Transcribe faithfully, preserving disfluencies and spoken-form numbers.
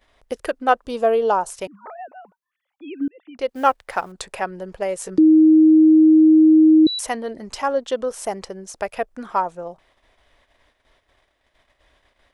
It could not be very lasting. He did not come to Camden Place and send an intelligible sentence by Captain Harville.